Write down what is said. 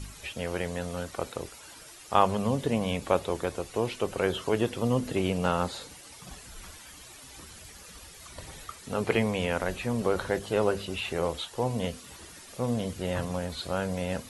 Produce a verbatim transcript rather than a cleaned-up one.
точнее временной поток. А внутренний поток — это то, что происходит внутри нас. Например, о чем бы хотелось еще вспомнить. Помните, мы с вами